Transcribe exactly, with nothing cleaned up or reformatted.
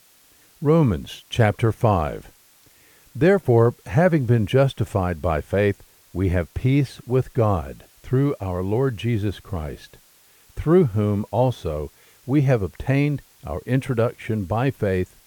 Romans chapter five. Therefore, having been justified by faith, we have peace with God through our Lord Jesus Christ, through whom also we have obtained our introduction by faith